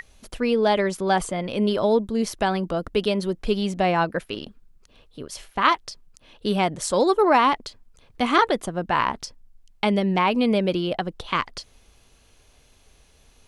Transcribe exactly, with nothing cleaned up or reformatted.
three letters lesson in the Old Blue Spelling Book begins with Piggy's biography. He was fat, he had the soul of a rat, the habits of a bat, and the magnanimity of a cat.